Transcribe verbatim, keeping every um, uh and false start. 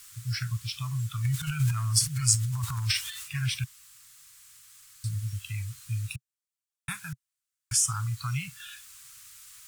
újságot is tanulta működött, de az igazi hivatalos kereskedelmi lehet számítani.